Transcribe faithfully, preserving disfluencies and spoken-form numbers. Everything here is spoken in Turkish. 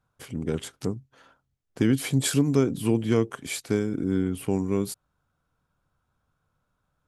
film gerçekten. David Fincher'ın da Zodiac işte, e, sonra